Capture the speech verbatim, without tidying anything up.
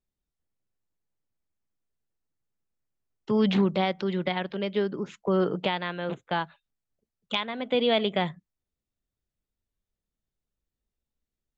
तू झूठा है, तू झूठा है। और तूने जो उसको, क्या नाम है उसका, क्या नाम है तेरी वाली का?